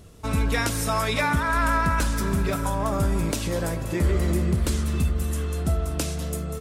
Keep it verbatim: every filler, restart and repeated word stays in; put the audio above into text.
soya unga oy kerakdek